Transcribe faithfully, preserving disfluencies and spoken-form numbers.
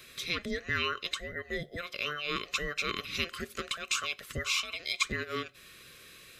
Tabby and Mary enter a remote world area of Georgia and handcuff them to a tree before shooting each one of them.